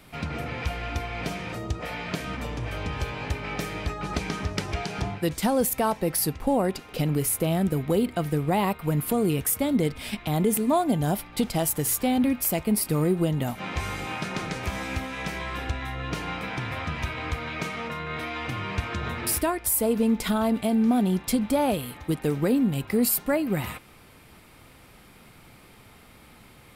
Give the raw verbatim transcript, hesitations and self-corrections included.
The telescopic support can withstand the weight of the rack when fully extended and is long enough to test a standard second-story window. Start saving time and money today with the Rainmaker Spray Rack.